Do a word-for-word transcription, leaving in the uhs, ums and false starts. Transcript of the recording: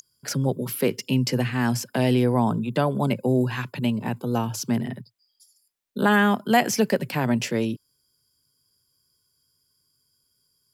and what will fit into the house earlier on. You don't want it all happening at the last minute. Now, let's look at the cabinetry.